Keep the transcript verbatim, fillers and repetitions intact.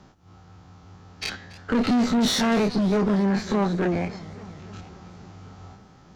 Какие смешарики, ебаный насос, блять.